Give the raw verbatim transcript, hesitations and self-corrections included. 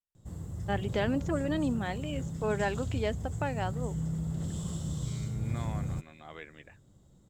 O sea, literalmente se vuelven animales por algo que ya está pagado. Mm, No, no, no, no. A ver, mira.